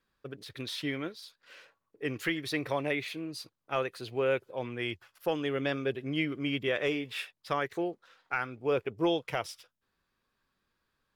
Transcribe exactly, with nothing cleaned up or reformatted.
to consumers. In previous incarnations, Alex has worked on the fondly remembered New Media Age title and worked at Broadcast